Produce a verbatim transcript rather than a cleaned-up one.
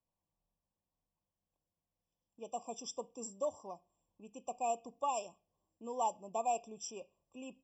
Я так хочу, чтобы ты сдохла, ведь ты такая тупая. Ну ладно, давай ключи. Клип